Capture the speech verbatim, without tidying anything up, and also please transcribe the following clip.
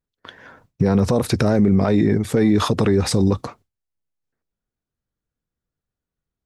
يعني تعرف تتعامل مع أي في أي خطر يحصل لك.